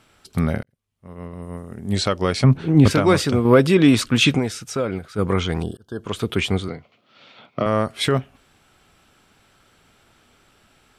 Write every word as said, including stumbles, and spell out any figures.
Не согласен. Не согласен, что... выводили исключительно из социальных соображений. Это я просто точно знаю. А, все.